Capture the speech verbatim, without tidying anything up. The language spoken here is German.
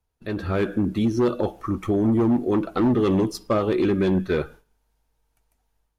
Enthalten diese auch Plutonium und andere nutzbare Elemente.